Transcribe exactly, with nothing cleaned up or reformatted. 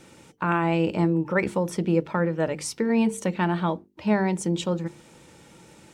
I am grateful to be a part of that experience to kind of help parents and children